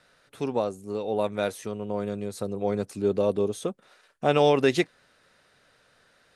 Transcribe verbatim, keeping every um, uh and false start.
tur bazlı olan versiyonun oynanıyor sanırım, oynatılıyor daha doğrusu. Hani oradaki